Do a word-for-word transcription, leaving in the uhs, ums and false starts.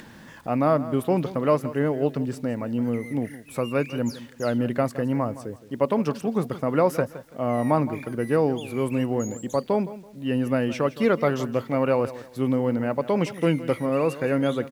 Она, безусловно, вдохновлялась, например, Уолтом Диснеем, одним, ну, создателем американской анимации. И потом Джордж Лукас вдохновлялся э, мангой, когда делал «Звездные войны». И потом, я не знаю, еще Акира также вдохновлялась «Звездными войнами», а потом еще кто-нибудь вдохновлялся Хаяо Миядзаки.